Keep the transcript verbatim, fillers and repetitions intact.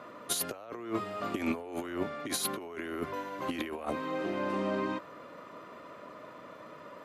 старую и новую историю Ереван.